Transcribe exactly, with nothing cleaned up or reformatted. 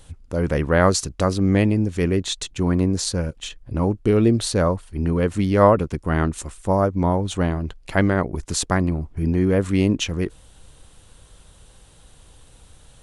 though they roused a dozen men in the village to join in the search, and old Bill himself, who knew every yard of the ground for five miles round, came out with the spaniel, who knew every inch of it.